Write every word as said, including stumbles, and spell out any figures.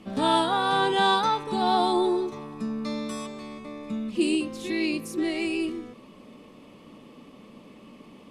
heart of gold. He treats me